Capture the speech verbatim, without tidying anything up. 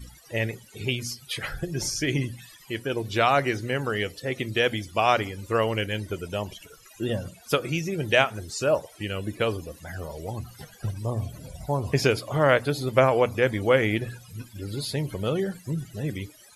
and he's trying to see if it'll jog his memory of taking Debbie's body and throwing it into the dumpster. Yeah. So he's even doubting himself, you know, because of the marijuana. The marijuana. He says, all right, this is about what Debbie weighed. Does this seem familiar? Hmm, maybe.